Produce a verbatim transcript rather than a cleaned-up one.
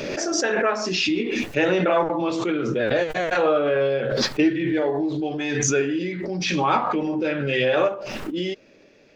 essa série para assistir, relembrar algumas coisas dela, é, reviver alguns momentos aí, continuar, porque eu não terminei ela, e